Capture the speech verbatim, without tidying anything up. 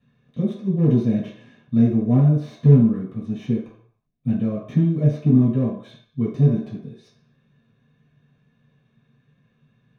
Close to the water's edge lay the wire stern rope of the ship, and our two Eskimo dogs were tethered to this.